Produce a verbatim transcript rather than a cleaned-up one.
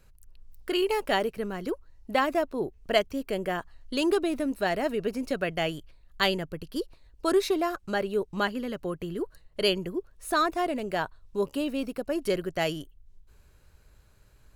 క్రీడా కార్యక్రమాలు దాదాపు ప్రత్యేకంగా లింగభేదం ద్వారా విభజించబడ్డాయి, అయినప్పటికీ పురుషుల మరియు మహిళల పోటీలు రెండూ సాధారణంగా ఒకే వేదికపై జరుగుతాయి.